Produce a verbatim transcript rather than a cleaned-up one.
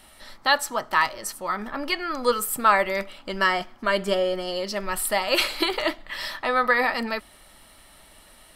That's what that is for. I'm getting a little smarter in my, my day and age, I must say. I remember in my